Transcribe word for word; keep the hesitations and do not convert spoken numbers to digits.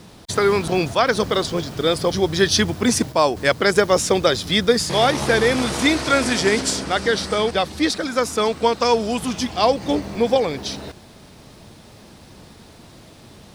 Estaremos com várias operações de trânsito. O objetivo principal é a preservação das vidas. Nós seremos intransigentes na questão da fiscalização quanto ao uso de álcool no volante.